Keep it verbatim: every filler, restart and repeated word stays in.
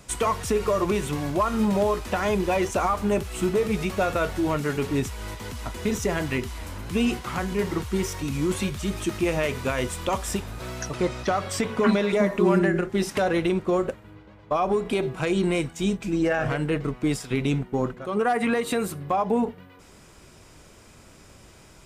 Toxic और Vij one more time guys, आपने सुबह भी जीता था टू हंड्रेड रुपीज, फिर से हंड्रेड थ्री हंड्रेड रुपीज की यूसी जीत चुके हैं गाइस टॉक्सिक। ओके टॉक्सिक को मिल गया टू हंड्रेड रुपीज का रिडीम कोड। बाबू के भाई ने जीत लिया hundred rupees redeem code. Congratulations बाबू।